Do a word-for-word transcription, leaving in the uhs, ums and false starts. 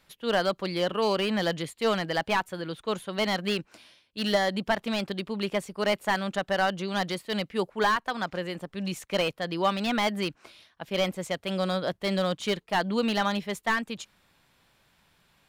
Stura dopo gli errori nella gestione della piazza dello scorso venerdì. Il Dipartimento di Pubblica Sicurezza annuncia per oggi una gestione più oculata, una presenza più discreta di uomini e mezzi. A Firenze si attengono, attendono circa duemila manifestanti.